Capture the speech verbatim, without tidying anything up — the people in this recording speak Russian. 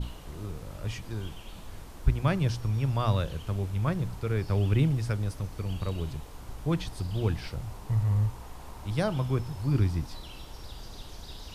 понимание, что мне мало того внимания, которое, того времени совместного, которое мы проводим. Хочется больше. Угу. И я могу это выразить